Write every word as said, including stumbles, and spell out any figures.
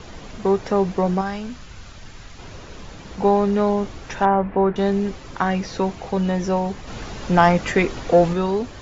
butyl-bromine, gonotravogen, isoconazole nitrate ovule,